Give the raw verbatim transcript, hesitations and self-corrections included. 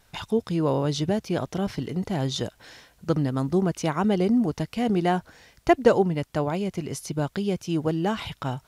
حقوق وواجبات أطراف الإنتاج ضمن منظومة عمل متكاملة تبدأ من التوعية الاستباقية واللاحقة